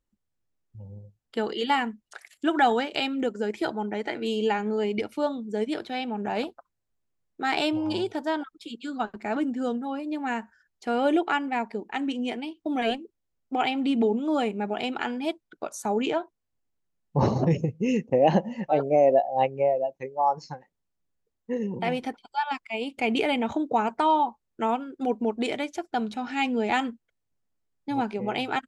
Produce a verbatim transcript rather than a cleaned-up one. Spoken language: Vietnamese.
Ừ. Kiểu ý là lúc đầu ấy em được giới thiệu món đấy tại vì là người địa phương giới thiệu cho em món đấy. Mà Ờ. em nghĩ thật ra nó chỉ như gỏi cá bình thường thôi ấy. Nhưng mà trời ơi lúc ăn vào kiểu ăn bị nghiện ấy. Hôm đấy bọn em đi bốn người mà bọn em ăn hết có sáu đĩa. Ôi, thế à? Anh nghe đã anh nghe đã thấy ngon rồi. Tại vì thật ra là cái cái đĩa này nó không quá to. Nó một một đĩa đấy chắc tầm cho hai người ăn. Nhưng mà kiểu bọn Ok. em ăn